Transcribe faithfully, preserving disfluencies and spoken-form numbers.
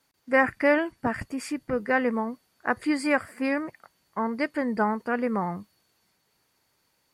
Werkel participe également à plusieurs films indépendants allemands.